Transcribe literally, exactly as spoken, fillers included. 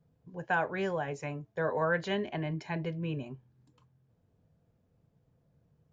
without realizing their origin and intended meaning.